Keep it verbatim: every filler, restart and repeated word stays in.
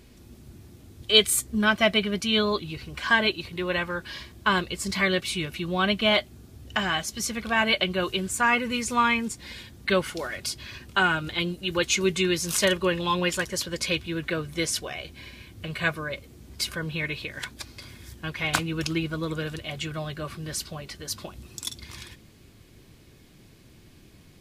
It's not that big of a deal. You can cut it, you can do whatever. Um, it's entirely up to you. If you want to get uh, specific about it and go inside of these lines, go for it. Um, and you, what you would do is, instead of going long ways like this with a tape, you would go this way and cover it from here to here. Okay, and you would leave a little bit of an edge. You would only go from this point to this point.